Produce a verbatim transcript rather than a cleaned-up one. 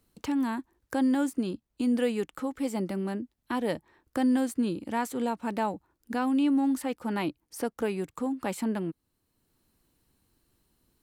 बिथाङा कन्नौजनि इन्द्रयुधखौ फेजेनदोंमोन आरो कन्नौजनि राजउलाफादाव गावनि मुं सायख'नाय चक्रयुधखौ गायसनदोंमोन।